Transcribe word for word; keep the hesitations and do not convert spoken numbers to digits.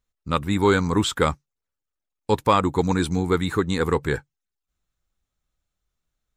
nad vývojem Ruska od pádu komunismu ve východní Evropě.